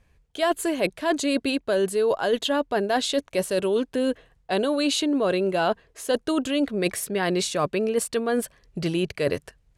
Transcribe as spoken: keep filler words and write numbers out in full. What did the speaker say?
کیٛاہ ژٕ ہیٚککھا جے پی پَلَزیو الٹرٛا پنداہ شیتھ کیسِرول تہٕ innovation moringa sattu drink mix میاٛنہِ shopping list منٛزٕ ڈلیٹ کٔرِتھ ؟